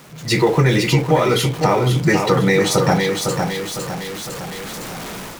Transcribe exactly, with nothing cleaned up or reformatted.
Llegó con el equipo a los octavos del torneo estatal.